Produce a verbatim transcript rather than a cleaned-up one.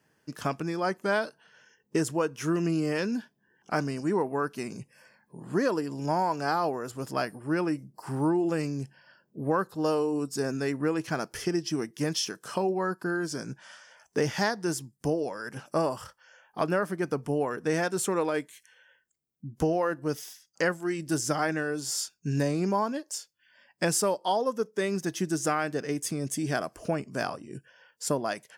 company like that is what drew me in. I mean, we were working really long hours with like really grueling workloads, and they really kind of pitted you against your coworkers. And they had this board. Oh, I'll never forget the board. They had this sort of like board with every designer's name on it. And so all of the things that you designed at A T and T had a point value. So like